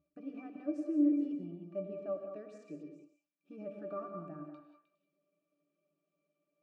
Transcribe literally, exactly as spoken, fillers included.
But he had no sooner eaten than he felt thirsty. He had forgotten that.